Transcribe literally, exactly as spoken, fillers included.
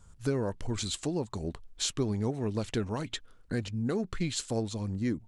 There are purses full of gold, spilling over left and right, and no piece falls on you.